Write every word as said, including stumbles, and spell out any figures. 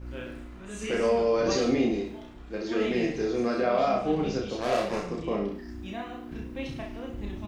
pero versión mini, versión mini, entonces uno allá va, pum, se toma la foto con...